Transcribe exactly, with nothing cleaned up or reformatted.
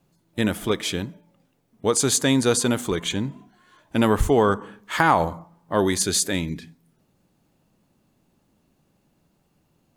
in affliction? What sustains us in affliction? And number four, how are we sustained?